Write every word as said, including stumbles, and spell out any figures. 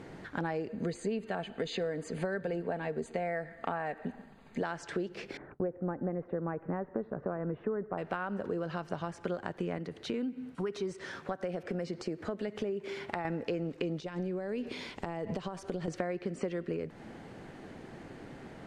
And I received that assurance verbally when I was there uh, last week with Minister Mike Nesbitt. So I am assured by B A M that we will have the hospital at the end of June, which is what they have committed to publicly um, in, in January. Uh, the hospital has very considerably